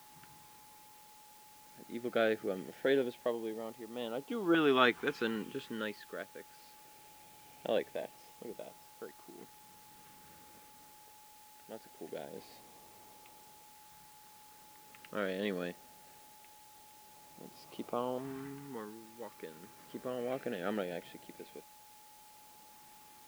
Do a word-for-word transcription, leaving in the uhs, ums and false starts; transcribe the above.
That evil guy who I'm afraid of is probably around here. Man, I do really like, that's an, just nice graphics. I like that. Look at that. It's very cool. Lots of cool guys. Alright, anyway. Let's keep on we're walking. Keep on walking. I'm gonna actually keep this with